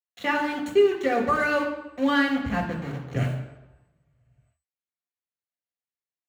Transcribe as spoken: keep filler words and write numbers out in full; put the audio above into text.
Challenge two, Joe Burrow. One, Patrick Mahomes. Okay.